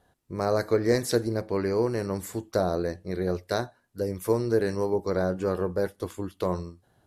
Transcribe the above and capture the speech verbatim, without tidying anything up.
Ma l'accoglienza di Napoleone non fu tale, in realtà, da infondere nuovo coraggio a Roberto Fulton.